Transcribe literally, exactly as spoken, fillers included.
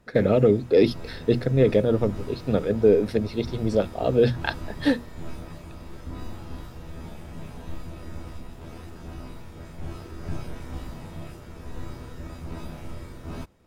Keine Ahnung. Ich, ich kann dir ja gerne davon berichten. Am Ende finde ich richtig miserabel.